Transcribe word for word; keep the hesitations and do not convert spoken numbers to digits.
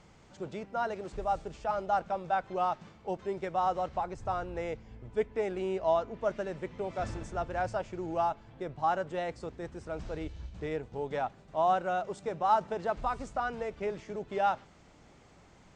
को जीतना, लेकिन उसके बाद फिर शानदार कमबैक हुआ ओपनिंग के बाद और पाकिस्तान ने विकेटें ली और ऊपर तले विकेटों का सिलसिला फिर ऐसा शुरू हुआ कि भारत जो है एक सौ तैंतीस रन पर ही ढेर हो गया। और उसके बाद फिर जब पाकिस्तान ने खेल शुरू किया